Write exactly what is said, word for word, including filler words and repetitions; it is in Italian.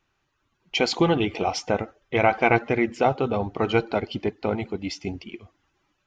Ciascuno dei cluster era caratterizzato da un progetto architettonico distintivo.